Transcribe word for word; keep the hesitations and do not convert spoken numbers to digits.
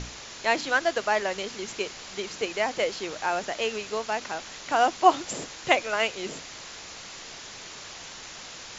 Yeah, she wanted to buy Laneige lipstick. Lipstick. Then after that, she, I was like, hey, we go buy Color Colorpop's tagline is